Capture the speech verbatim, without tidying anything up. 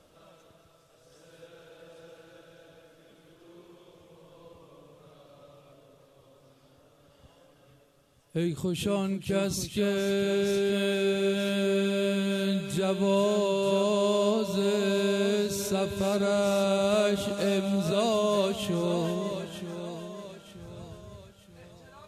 ای خوش آن کس که جواز سفرش امضا شد،